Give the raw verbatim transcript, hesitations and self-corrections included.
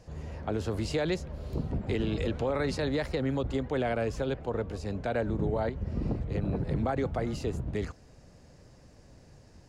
A los oficiales, el, el poder realizar el viaje y al mismo tiempo el agradecerles por representar al Uruguay en, en varios países del